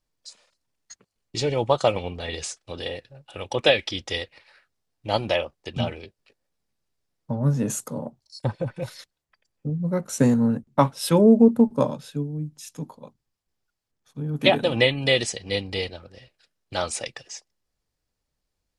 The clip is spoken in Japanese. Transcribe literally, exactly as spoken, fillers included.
非常におバカな問題ですので、あの、答えを聞いて、なんだよってうん。なる。あ、マジですか。小学生のね、あ、小ごとか、小いちとか、そういうわいや、でもけではない。年齢ですね。年齢なので、何歳かです。